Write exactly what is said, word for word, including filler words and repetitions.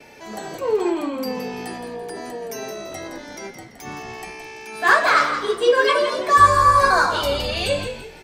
そうだ、いちご狩りに行こう。えー